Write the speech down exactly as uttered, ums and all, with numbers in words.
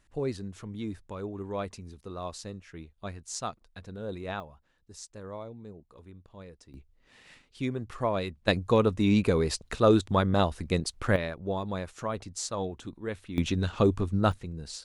Poisoned from youth by all the writings of the last century, I had sucked at an early hour the sterile milk of impiety. Human pride, that god of the egoist, closed my mouth against prayer, while my affrighted soul took refuge in the hope of nothingness.